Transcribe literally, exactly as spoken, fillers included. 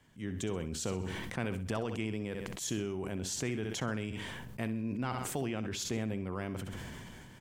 you're doing. So kind of delegating it to an estate attorney and not fully understanding the ramifications.